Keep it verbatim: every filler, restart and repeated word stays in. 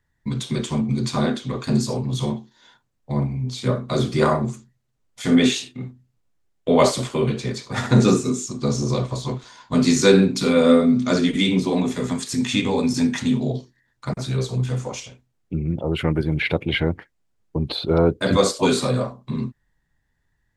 mit, mit Hunden geteilt oder kenne es auch nur so. Und ja, also die haben für mich oberste Priorität. Das ist, das ist einfach so. Und die sind, ähm, also die wiegen so ungefähr fünfzehn Kilo und sind kniehoch. Kannst du dir das ungefähr vorstellen? Mhm, also schon ein bisschen stattlicher. Und äh, die, Etwas größer, ja. Hm.